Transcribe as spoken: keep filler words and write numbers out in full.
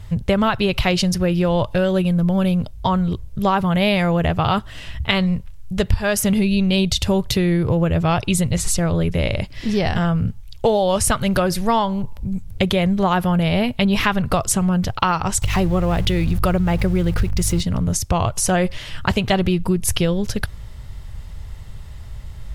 There might be occasions where you're early in the morning on live on air or whatever, and the person who you need to talk to or whatever isn't necessarily there. Yeah. Um, or something goes wrong, again, live on air, and you haven't got someone to ask, hey, what do I do? You've got to make a really quick decision on the spot. So I think that'd be a good skill to